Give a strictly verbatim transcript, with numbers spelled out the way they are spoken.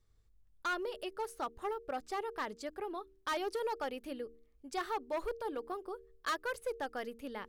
ଆମେ ଏକ ସଫଳ ପ୍ରଚାର କାର୍ଯ୍ୟକ୍ରମ ଆୟୋଜନ କରିଥିଲୁ, ଯାହା ବହୁତ ଲୋକଙ୍କୁ ଆକର୍ଷିତ କରିଥିଲା।